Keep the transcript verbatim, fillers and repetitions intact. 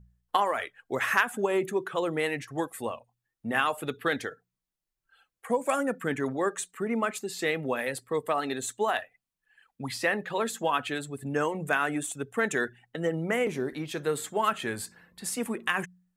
All right, we're halfway to a color-managed workflow. Now for the printer. Profiling a printer works pretty much the same way as profiling a display. We send color swatches with known values to the printer and then measure each of those swatches to see if we actually